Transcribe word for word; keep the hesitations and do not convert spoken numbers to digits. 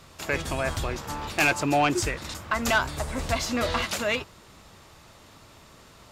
Professional athlete, and it's a mindset. I'm not a professional athlete.